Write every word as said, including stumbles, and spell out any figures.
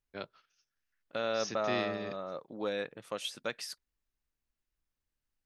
Ouais. Euh, C'était, bah ouais, enfin je sais pas qu'est-ce